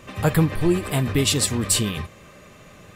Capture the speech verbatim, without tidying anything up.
A complete ambitious routine.